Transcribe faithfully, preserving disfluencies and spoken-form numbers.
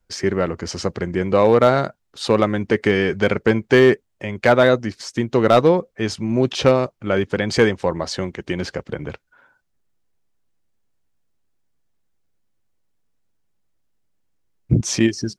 sirve a lo que estás aprendiendo ahora, solamente que de repente en cada distinto grado es mucha la diferencia de información que tienes que aprender. Sí, sí,